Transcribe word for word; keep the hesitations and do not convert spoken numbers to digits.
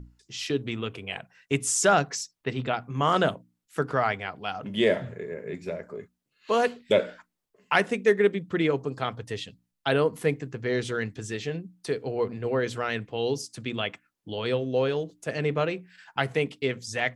should be looking at. It sucks that he got mono, for crying out loud. Yeah, yeah, exactly. But that... I think they're going to be pretty open competition. I don't think that the Bears are in position to, or nor is Ryan Poles, to be like loyal, loyal to anybody. I think if Zach